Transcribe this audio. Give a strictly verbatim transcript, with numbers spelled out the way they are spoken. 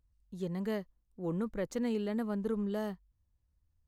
என்னங்க, ஒண்ணும் பிரச்சனை இல்லன்னு வந்துரும்ல?